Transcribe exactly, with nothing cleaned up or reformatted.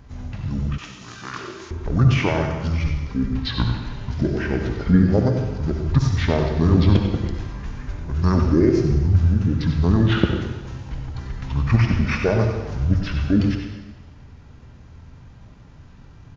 Windshield is important. We've got ourselves a claw hammer, we've got different sized nails in it. And now Wolf wants his nails strong. An adjustable spanner, nuts and bolts.